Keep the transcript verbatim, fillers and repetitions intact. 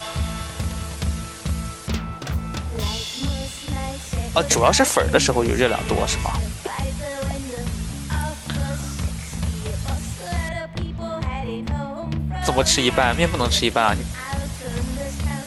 啊，主要是粉的时候有热量多是吗？怎么吃一半？面不能吃一半啊？